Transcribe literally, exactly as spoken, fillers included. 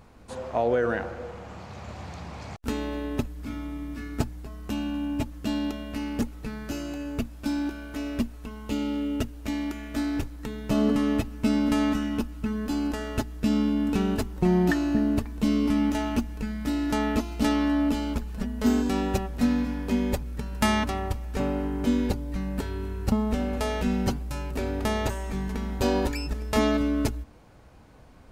all the way around.